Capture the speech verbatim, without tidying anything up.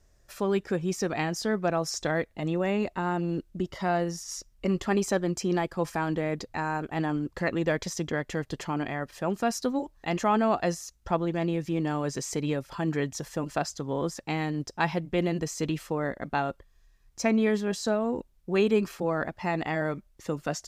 fully cohesive answer, but I'll start anyway, um, because in twenty seventeen, I co-founded um, and I'm currently the artistic director of the Toronto Arab Film Festival. And Toronto, as probably many of you know, is a city of hundreds of film festivals. And I had been in the city for about ten years or so, waiting for a pan-Arab film festival